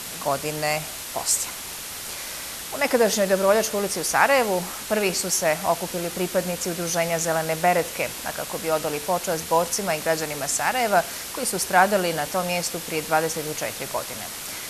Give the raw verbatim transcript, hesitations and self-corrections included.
godine poslije. U nekadašnjoj Dobrovoljačkoj ulici u Sarajevu prvi su se okupili pripadnici udruženja Zelene beretke, a kako bi odali počast borcima i građanima Sarajeva koji su stradali na tom mjestu prije dvadeset četiri godine.